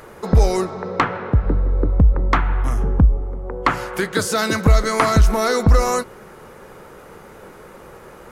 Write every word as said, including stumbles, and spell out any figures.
Ты касанием пробиваешь мою бронь.